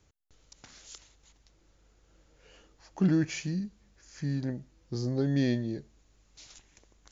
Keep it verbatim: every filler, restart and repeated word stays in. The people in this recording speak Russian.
включи фильм знамение